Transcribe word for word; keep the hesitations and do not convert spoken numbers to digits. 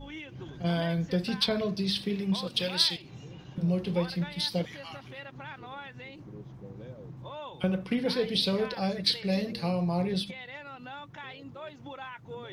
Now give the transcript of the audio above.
and that he channeled these feelings of jealousy to motivate him to study hard. In a previous episode, I explained how Marius